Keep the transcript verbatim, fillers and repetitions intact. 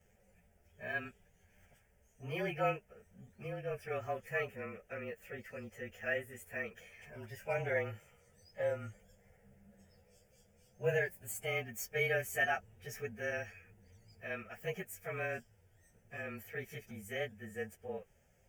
Um, nearly going, nearly going through a whole tank, and I'm only at three twenty-two Ks this tank. I'm just wondering um, whether it's the standard speedo setup, just with the, um, I think it's from a um, three fifty Z, the Z Sport